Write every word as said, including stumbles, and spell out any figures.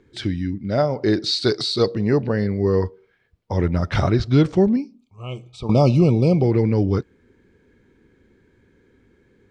to you, now it sets up in your brain, well, are the narcotics good for me? Right. So now you in limbo, don't know what